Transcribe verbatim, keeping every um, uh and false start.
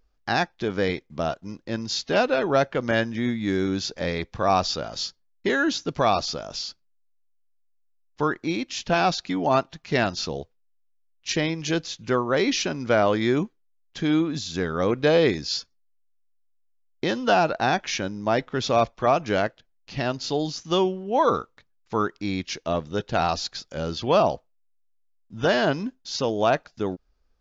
Activate button, instead I recommend you use a process. Here's the process. For each task you want to cancel, change its duration value to zero days. In that action, Microsoft Project cancels the work for each of the tasks as well. Then select the